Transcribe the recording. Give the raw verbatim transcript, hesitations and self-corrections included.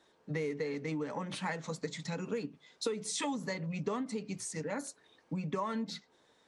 they, they, they were on trial for statutory rape. So it shows that we don't take it serious. We don't